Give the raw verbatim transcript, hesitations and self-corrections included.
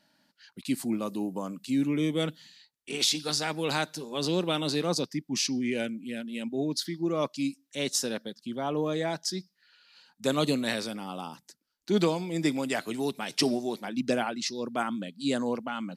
vagy kifulladóban, kiürülőben, és igazából hát az Orbán azért az a típusú ilyen, ilyen, ilyen bohóc figura, aki egy szerepet kiválóan játszik, de nagyon nehezen áll át. Tudom, mindig mondják, hogy volt már egy csomó, volt már liberális Orbán, meg ilyen Orbán, meg